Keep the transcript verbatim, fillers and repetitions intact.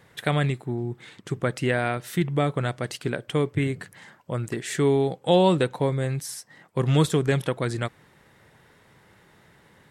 kama ni kutupatia feedback on a particular topic on the show, all the comments or most of them tutakuwa zina